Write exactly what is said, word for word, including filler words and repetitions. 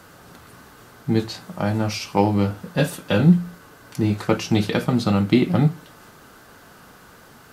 mit einer Schraube F M, nee Quatsch, nicht F M, sondern B M,